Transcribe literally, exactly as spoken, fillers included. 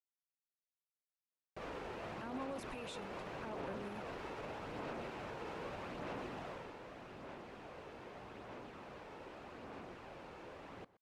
Alma was patient, outwardly.